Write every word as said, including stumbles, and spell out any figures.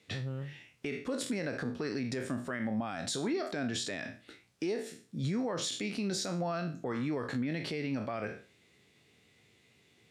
mm-hmm. it puts me in a completely different frame of mind. So we have to understand, if you are speaking to someone or you are communicating about a